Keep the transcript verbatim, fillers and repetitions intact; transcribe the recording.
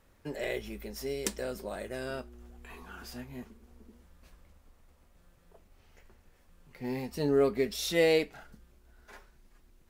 And as you can see, it does light up. Hang on a second. Okay, it's in real good shape.